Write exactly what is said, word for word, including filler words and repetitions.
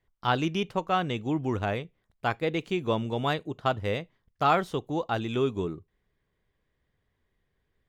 আলি দি থকা নেগুৰ বুঢ়াই তাকে দেখি গমগমাই উঠাতহে তাৰ চকু আলিলৈ গল